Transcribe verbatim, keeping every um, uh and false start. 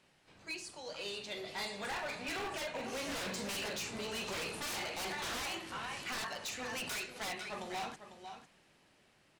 preschool age and, and whatever, you don't get a window to make a truly great friend. And I have a truly great friend from a long, from a long